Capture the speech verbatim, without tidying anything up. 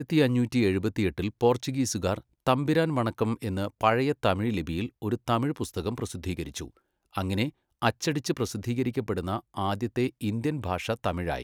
ആയിരത്തിയഞ്ഞൂറ്റി എഴുപത്തിയെട്ടിൽ പോർച്ചുഗീസുകാർ തമ്പിരാൻ വണക്കം എന്ന് പഴയ തമിഴ് ലിപിയിൽ ഒരു തമിഴ് പുസ്തകം പ്രസിദ്ധീകരിച്ചു, അങ്ങനെ അച്ചടിച്ച് പ്രസിദ്ധീകരിക്കപ്പെടുന്ന ആദ്യത്തെ ഇന്ത്യൻ ഭാഷ തമിഴായി.